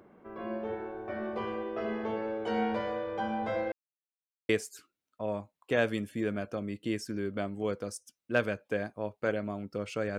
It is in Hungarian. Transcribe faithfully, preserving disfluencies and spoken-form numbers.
Ezt a Kelvin filmet, ami készülőben volt, azt levette a Paramount a saját